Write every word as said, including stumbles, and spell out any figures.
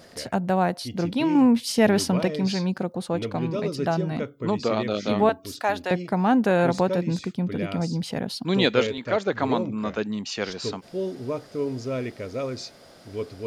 отдавать другим сервисам, таким же микрокусочкам эти данные. Ну да, да, да. И вот каждая команда работает над каким-то таким одним сервисом. Ну нет, даже не каждая команда над одним сервисом. Пол в актовом зале, казалось, вот-вот